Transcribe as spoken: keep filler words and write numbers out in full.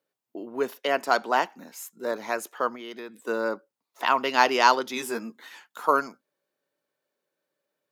with anti-blackness that has permeated the founding ideologies and current